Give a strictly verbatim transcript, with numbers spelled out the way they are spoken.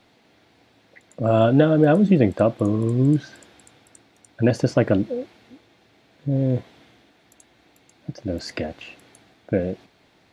Uh, no, I mean, I was using doubles. Unless there's like a... Eh, that's no sketch. But